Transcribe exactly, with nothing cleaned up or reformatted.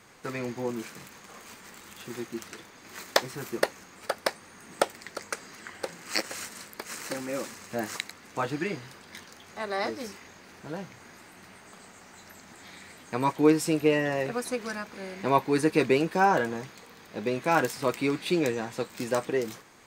também um bônus. Deixa eu ver aqui. Esse aqui, ó. Esse é o meu? É. Pode abrir? É leve? Esse. É leve. É uma coisa assim que é... Eu vou segurar pra ele. É uma coisa que é bem cara, né? É bem cara, só que eu tinha já, só que quis dar pra ele.